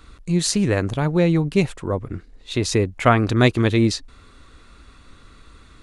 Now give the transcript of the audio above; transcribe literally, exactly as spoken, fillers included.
"You see then that I wear your gift, Robin," she said, trying to make him at ease.